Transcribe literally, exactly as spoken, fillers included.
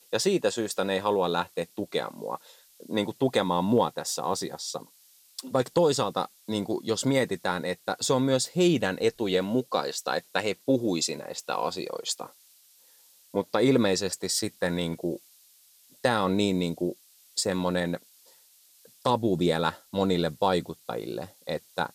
Ja siitä syystä ne ei halua lähteä tukemaan mua, niin kuin tukemaan mua tässä asiassa. Vaikka toisaalta, niin kuin jos mietitään, että se on myös heidän etujen mukaista, että he puhuisi näistä asioista. Mutta ilmeisesti sitten niin kuin, tämä on niin, niin kuin semmoinen tabu vielä monille vaikuttajille, että